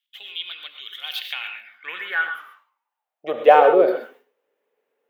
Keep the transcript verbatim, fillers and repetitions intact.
พรุ่งนี้มันวันหยุดราชการรู้หรือยังหยุดยาวด้วย